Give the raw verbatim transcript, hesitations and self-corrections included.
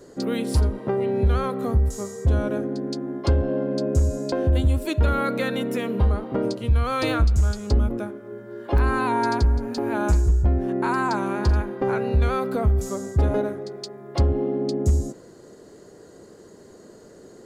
Grease up, we no come from Jada. And you fit talk anything, but you know ya my matter. Ah, ah, ah, I no come from Jada.